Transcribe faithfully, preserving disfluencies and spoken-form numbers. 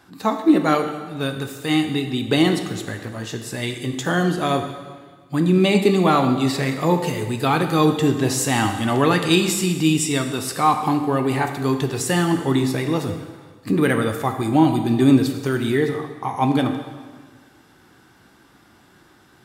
Talk to me about the the, fan, the the band's perspective, I should say, in terms of when you make a new album, you say, okay, we got to go to the sound. You know, we're like A C D C of the ska punk world. We have to go to the sound. Or do you say, listen, we can do whatever the fuck we want. We've been doing this for thirty years. I'm going to